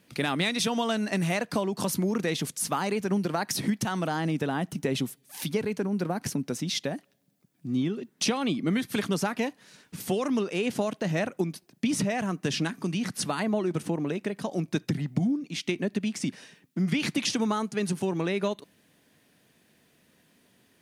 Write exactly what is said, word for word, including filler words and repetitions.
Genau, wir haben ja schon mal einen, einen Herr gehabt, Lukas Maurer, der ist auf zwei Rädern unterwegs. Heute haben wir einen in der Leitung, der ist auf vier Rädern unterwegs und das ist der Neil Gianni. Man müsste vielleicht noch sagen, Formel E fährt der Herr und bisher haben der Schneck und ich zweimal über Formel E geredet und der Tribun ist dort nicht dabei gewesen. Im wichtigsten Moment, wenn es um Formel E geht.